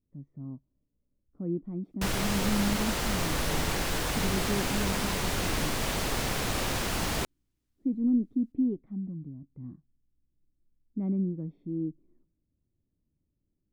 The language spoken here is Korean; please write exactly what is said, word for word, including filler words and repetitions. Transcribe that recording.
싶어서 거의 반 시간 동안 그리고 회중은 깊이 감동되었다. 나는 이것이